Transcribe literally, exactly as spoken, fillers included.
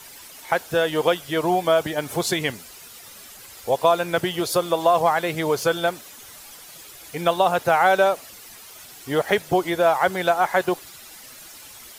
حتى يغيروا ما بأنفسهم. وقال النبي صلى الله عليه وسلم: إن الله تعالى يحب إذا عمل أحدكم